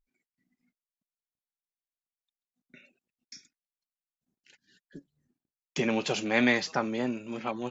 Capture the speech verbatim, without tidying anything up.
Tiene muchos memes también, muy famosos.